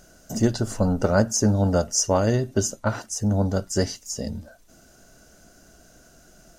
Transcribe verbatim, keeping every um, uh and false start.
Er regierte von dreizehnhundertzwei bis achtzehnhundertsechzehn.